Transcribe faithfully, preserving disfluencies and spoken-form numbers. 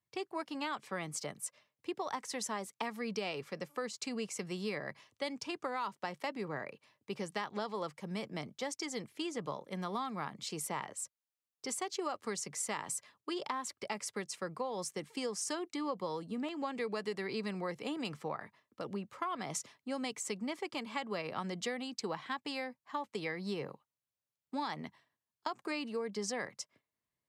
Take working out, for instance. People exercise every day for the first two weeks of the year, then taper off by February, because that level of commitment just isn't feasible in the long run, she says. To set you up for success, we asked experts for goals that feel so doable you may wonder whether they're even worth aiming for, but we promise you'll make significant headway on the journey to a happier, healthier you. one. Upgrade your dessert.